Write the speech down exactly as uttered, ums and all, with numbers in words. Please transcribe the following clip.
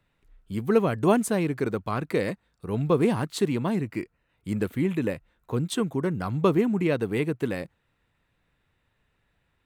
இவ்வளவு அட்வான்ஸ் ஆயிருக்கிறத பார்க்க ரொம்பவே ஆச்சரியமா இருக்கு! இந்த ஃபீல்டுல கொஞ்சம் கூட நம்பவே முடியாத வேகத்துல